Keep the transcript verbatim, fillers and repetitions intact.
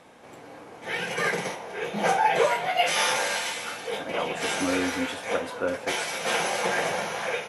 That was just smooth and just plays perfect.